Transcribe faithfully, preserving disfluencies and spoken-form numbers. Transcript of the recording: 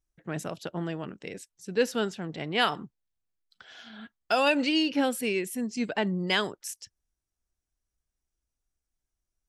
myself to only one of these. So this one's from Danielle. O M G, Kelsey, since you've announced